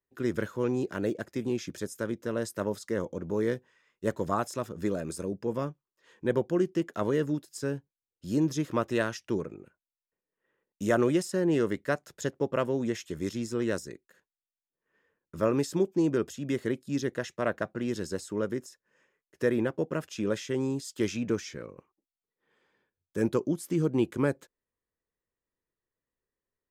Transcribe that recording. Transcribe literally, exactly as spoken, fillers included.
vznikli vrcholní a nejaktivnější představitelé stavovského odboje jako Václav Vilém z Roupova nebo politik a vojevůdce Jindřich Matyáš Turn. Janu Jeseniovi Kat před popravou ještě vyřízl jazyk. Velmi smutný byl příběh rytíře Kašpara Kaplíře ze Sulevic, který na popravčí lešení stěží došel. Tento úctyhodný kmet